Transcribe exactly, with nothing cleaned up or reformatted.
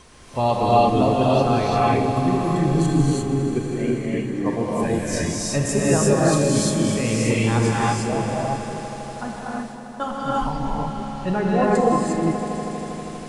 Father of love and shine, remove the pain and troubled face, and sit down and saying, ask me, and I want to